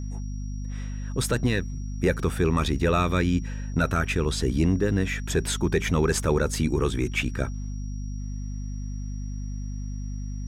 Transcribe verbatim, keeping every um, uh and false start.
Ostatně, jak to filmaři dělávají, natáčelo se jinde než před skutečnou restaurací u rozvědčíka.